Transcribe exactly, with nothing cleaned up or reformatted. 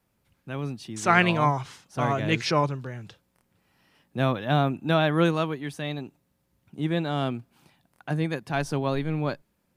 That wasn't cheesy. Signing off. Sorry, uh, Nick Schaltenbrand. No, um, no, I really love what you're saying, and even um, I think that ties so well. Even what